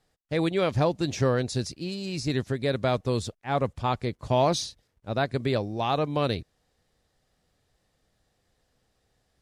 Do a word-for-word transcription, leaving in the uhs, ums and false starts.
Hey, when you have health insurance, it's easy to forget about those out-of-pocket costs. Now, that can be a lot of money.